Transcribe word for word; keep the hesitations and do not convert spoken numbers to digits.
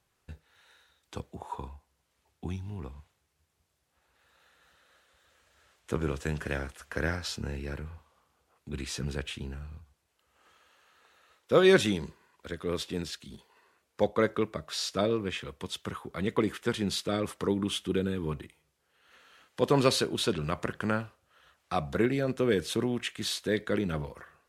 To ucho ujmulo. To bylo tenkrát krásné jaro, když jsem začínal. To věřím, řekl hostinský. Poklekl, pak vstal, vešel pod sprchu a několik vteřin stál v proudu studené vody. Potom zase usedl na prkna a briliantové corůčky stékaly na vor.